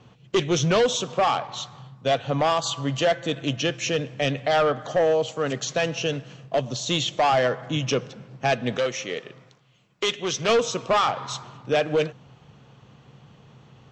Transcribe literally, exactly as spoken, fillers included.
It was no surprise that Hamas rejected Egyptian and Arab calls for an extension of the ceasefire Egypt had negotiated. It was no surprise that when